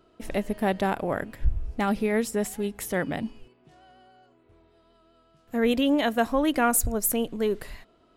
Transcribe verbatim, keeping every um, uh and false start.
ithaca dot org. Now here's this week's sermon. A reading of the Holy Gospel of Saint Luke.